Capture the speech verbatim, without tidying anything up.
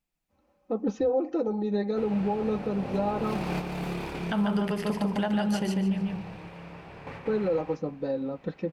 La prossima volta non mi regala un buono per Zara. Ah, ma dopo il tuo compleanno c'è il mio. Quella è la cosa bella, perché